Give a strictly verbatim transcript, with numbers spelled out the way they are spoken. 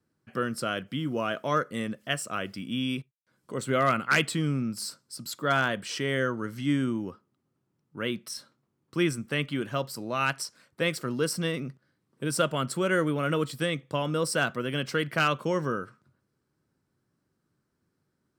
Burnside, B Y R N S I D E. Of course, we are on iTunes. Subscribe, share, review, rate. Please and thank you. It helps a lot. Thanks for listening. Hit us up on Twitter. We want to know what you think. Paul Millsap, are they going to trade Kyle Korver?